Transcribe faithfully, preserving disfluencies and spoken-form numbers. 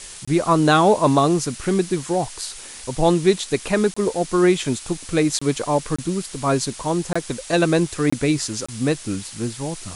We are now among the primitive rocks, upon which the chemical operations took place which are produced by the contact of elementary bases of metals with water.